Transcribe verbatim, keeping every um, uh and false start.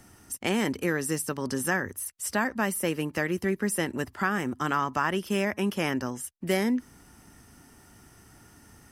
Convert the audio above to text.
and irresistible desserts. Start by saving thirty-three percent with Prime on all body care and candles. Then